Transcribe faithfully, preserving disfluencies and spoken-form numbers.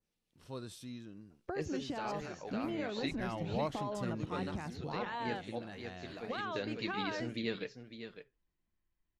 for the season. First, Michelle, we need our listeners to keep following the podcast. Wow. Ihr, ihr, ihr, ihr, ihr, well, dann gewesen wäre.